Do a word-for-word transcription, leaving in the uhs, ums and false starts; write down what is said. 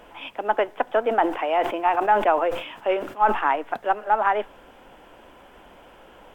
咁樣佢執咗啲問題啊，點解咁樣就去去安排諗諗下啲。